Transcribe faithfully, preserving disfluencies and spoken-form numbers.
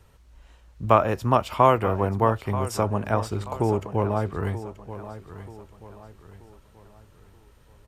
But it's much harder when working with someone else's code or library.